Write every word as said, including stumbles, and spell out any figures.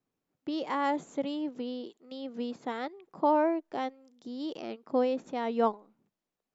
B R Sreenivasan Khor Ean Ghee and Koeh Sia Yong